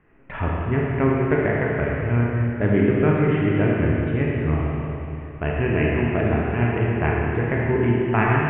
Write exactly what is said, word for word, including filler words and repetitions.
thật nhất trong tất cả các bài thơ, tại vì lúc đó thi sĩ đã gần chết rồi. Bài thơ này không phải là tha để tặng cho các cô y tá